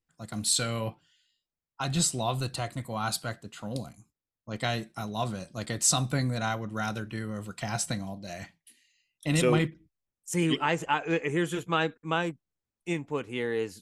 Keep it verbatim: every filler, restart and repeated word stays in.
Like I'm so, I just love the technical aspect of trolling. Like I, I love it. Like it's something that I would rather do over casting all day. And it so, might see, I, I, here's just my, my input here is